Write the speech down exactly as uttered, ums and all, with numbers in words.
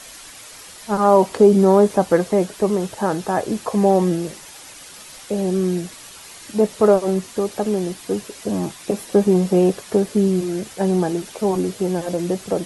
Ah, ok, no, está perfecto, me encanta. Y como mm, em, de pronto también estos, mm, estos insectos y animales que evolucionaron de pronto